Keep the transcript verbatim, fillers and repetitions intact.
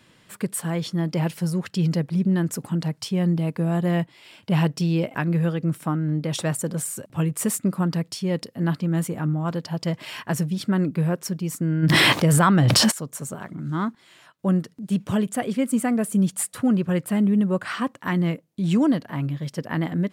aufgezeichnet. Der hat versucht, die Hinterbliebenen zu kontaktieren, der Görde. Der hat die Angehörigen von der Schwester des Polizisten kontaktiert, nachdem er sie ermordet hatte. Also Wiechmann gehört zu diesen, der sammelt sozusagen, ne? Und die Polizei, ich will jetzt nicht sagen, dass sie nichts tun. Die Polizei in Lüneburg hat eine Unit eingerichtet, eine Ermittler.